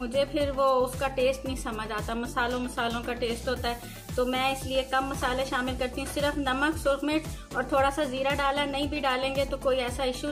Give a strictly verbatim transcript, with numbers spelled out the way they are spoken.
मुझे फिर वो उसका टेस्ट नहीं समझ आता, मसालों मसालों का टेस्ट होता है, तो मैं इसलिए कम मसाले शामिल करती हूँ। सिर्फ नमक, सुरख मिर्च और थोड़ा सा जीरा डाला, नहीं भी डालेंगे तो कोई ऐसा इशू